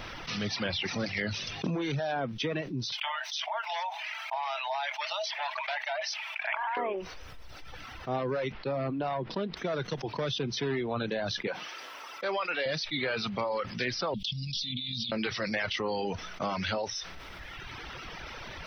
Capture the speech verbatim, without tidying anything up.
Mixmaster Clint here. We have Janet and Stuart Swerdlow on live with us. Welcome back, guys. Hi. All right. Um, now, Clint got a couple questions here he wanted to ask you. I wanted to ask you guys about, they sell tune C Ds on different natural um, health